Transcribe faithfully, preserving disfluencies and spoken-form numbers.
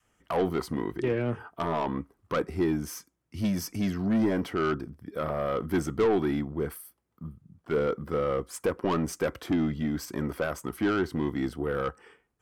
Elvis movie. Yeah. Um, but his he's he's re-entered uh, visibility with the the step one, step two use in the Fast and the Furious movies, where